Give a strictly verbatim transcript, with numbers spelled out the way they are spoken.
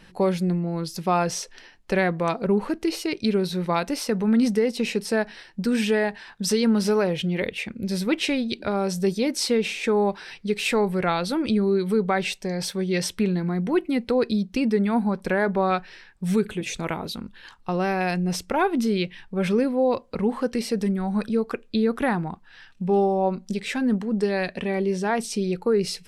Кожному з вас треба рухатися і розвиватися, бо мені здається, що це дуже взаємозалежні речі. Зазвичай здається, що якщо ви разом і ви бачите своє спільне майбутнє, то і йти до нього треба виключно разом. Але насправді важливо рухатися до нього і окремо. Бо якщо не буде реалізації якоїсь